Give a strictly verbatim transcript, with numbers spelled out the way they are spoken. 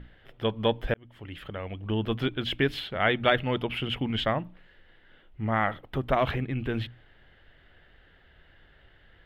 Dat, dat heb ik voor lief genomen. Ik bedoel, dat het spits, hij blijft nooit op zijn schoenen staan. Maar totaal geen intensiteit.